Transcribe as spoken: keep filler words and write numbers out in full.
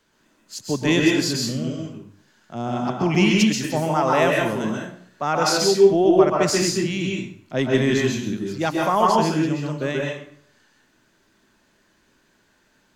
os poderes desse mundo, a, a política de forma malévola, né, para se opor, para perseguir a igreja de Deus. E a falsa religião também.